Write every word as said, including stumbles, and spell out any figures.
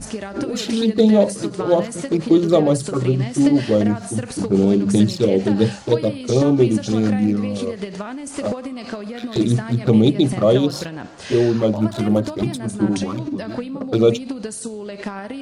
Oxe, não tem o o Office tem coisas a mais para ver do que o Minecraft, né, ele tem, sei lá, o deserto de Atacama, ele tem ali a a ele e também tem praias, eu imagino que seja mais quente do que o Uruguai, inclusive, apesar de